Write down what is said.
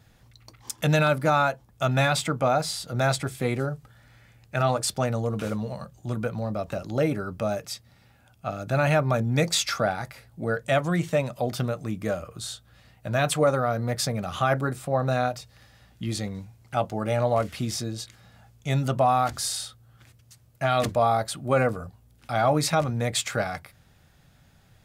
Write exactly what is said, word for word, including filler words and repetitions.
And then I've got a master bus, a master fader, and I'll explain a little bit more, a little bit more about that later. But uh, then I have my mix track where everything ultimately goes. And that's whether I'm mixing in a hybrid format, using outboard analog pieces, in the box, out of the box, whatever. I always have a mix track